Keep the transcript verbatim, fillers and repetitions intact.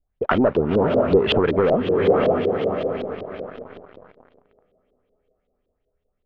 Cálmate, ¿no? ¿Sobre qué va?